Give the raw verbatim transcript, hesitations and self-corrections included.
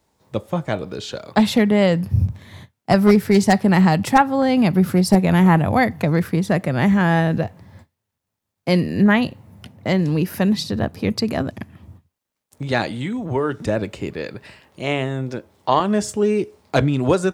the fuck out of this show. I sure did. Every free second I had traveling, every free second I had at work, every free second I had in night, and we finished it up here together. Yeah, you were dedicated. And honestly, I mean, was it